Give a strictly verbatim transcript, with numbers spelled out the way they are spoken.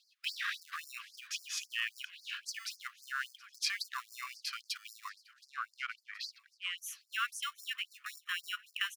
Yes, you observe here that you are not young because